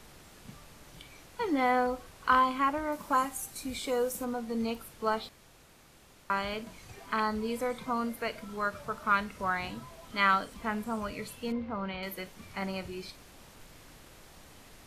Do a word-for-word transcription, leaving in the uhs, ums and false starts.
Hello, I had a request to show some of the N Y X blush side, and these are tones that could work for contouring. Now, it depends on what your skin tone is, if any of these